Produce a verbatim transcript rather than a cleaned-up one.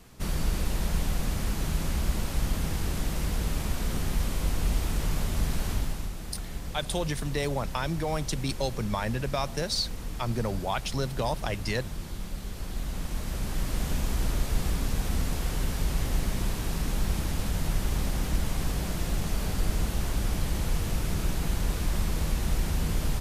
I've told you from day one, I'm going to be open-minded about this. I'm going to watch Live Golf. I did.